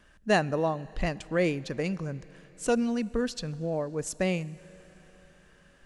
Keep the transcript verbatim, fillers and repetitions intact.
Then the long-pent rage of England suddenly burst in war with Spain.